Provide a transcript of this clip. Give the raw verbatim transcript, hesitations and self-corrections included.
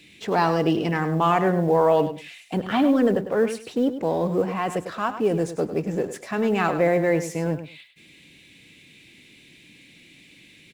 spirituality in our modern world. And I'm one of the first people who has a copy of this book because it's coming out very, very soon.